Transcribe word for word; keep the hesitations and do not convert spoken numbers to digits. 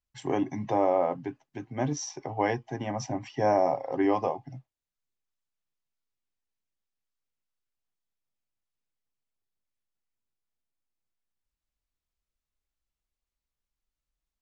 سؤال، انت بت... بتمارس هوايات تانية مثلا فيها رياضة او كده؟